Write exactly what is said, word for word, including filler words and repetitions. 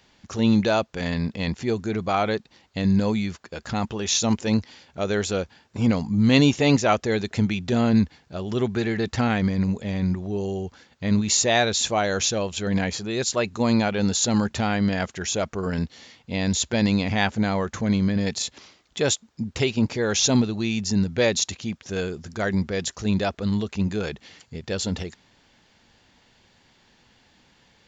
cleaned up and, and feel good about it and know you've accomplished something. Uh, there's a, you know, many things out there that can be done a little bit at a time, and and we'll and we satisfy ourselves very nicely. It's like going out in the summertime after supper and and spending a half an hour, twenty minutes just taking care of some of the weeds in the beds to keep the, the garden beds cleaned up and looking good. It doesn't take